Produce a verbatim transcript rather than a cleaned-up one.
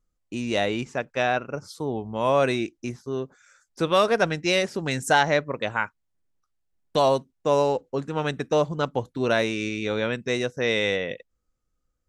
y de ahí sacar su humor y, y su... Supongo que también tiene su mensaje porque, ajá, todo, todo, últimamente todo es una postura y obviamente ellos se,